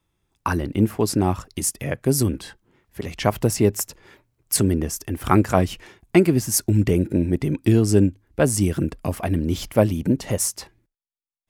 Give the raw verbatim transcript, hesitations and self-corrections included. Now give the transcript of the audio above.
Allen Infos nach ist er gesund. Vielleicht schafft das jetzt, zumindest in Frankreich, ein gewisses Umdenken mit dem Irrsinn basierend auf einem nicht validen Test.